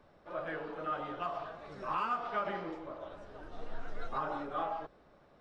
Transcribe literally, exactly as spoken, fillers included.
है उतना ही हक आपका भी मुझ पर। आज रात